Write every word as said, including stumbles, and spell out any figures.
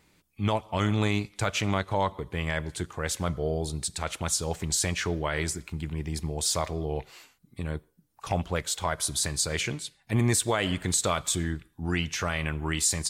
not only touching my cock, but being able to caress my balls and to touch myself in sensual ways that can give me these more subtle or, you know, complex types of sensations. And in this way, you can start to retrain and resensitize